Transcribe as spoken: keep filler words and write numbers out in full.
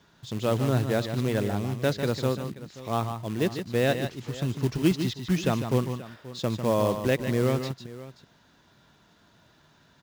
som så er et hundrede og halvfjerds kilometer lange, der skal der så fra om lidt være et sådan futuristisk bysamfund, som for Black Mirror